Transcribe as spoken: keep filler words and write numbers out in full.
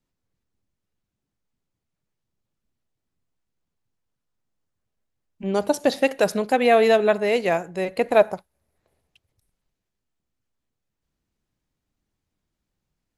Notas perfectas, nunca había oído hablar de ella. ¿De qué trata?